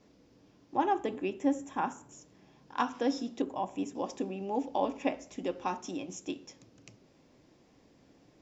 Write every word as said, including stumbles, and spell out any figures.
One of the greatest tasks after he took office was to remove all threats to the party and state.